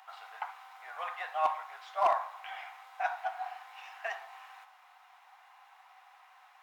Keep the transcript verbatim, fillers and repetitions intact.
I said, you're really getting off to a good start.